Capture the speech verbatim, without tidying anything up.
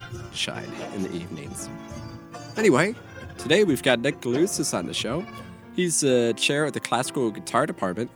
shine in the evenings. Anyway, today we've got Nick Galusis on the show. He's a chair at the classical guitar department